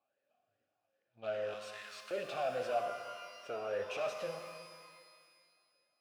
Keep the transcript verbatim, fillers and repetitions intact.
My screen time is up for Justin.